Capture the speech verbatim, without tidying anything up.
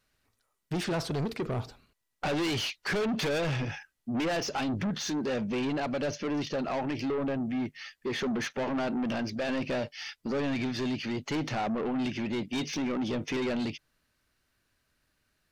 Wie viel hast du denn mitgebracht? Also ich könnte mehr als ein Dutzend erwähnen, aber das würde sich dann auch nicht lohnen, wie wir schon besprochen hatten mit Hans Bernecker. Man soll ja eine gewisse Liquidität haben, und ohne Liquidität geht es nicht, und ich empfehle ja eine Liquidität.